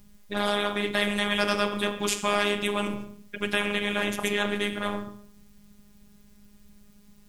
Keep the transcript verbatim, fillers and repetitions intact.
यार अभी टाइम नहीं मिला था तब जब पुष्पा आई थी वन, अभी टाइम नहीं मिला इसके लिए अभी देख रहा हूँ।